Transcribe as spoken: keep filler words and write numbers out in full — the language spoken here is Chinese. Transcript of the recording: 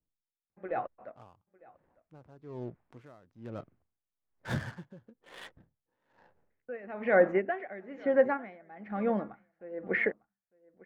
不了的啊，不了的。那它就不是耳机了。对，它不是耳机，但是耳机其实在家里面也蛮常用的嘛，所以不是。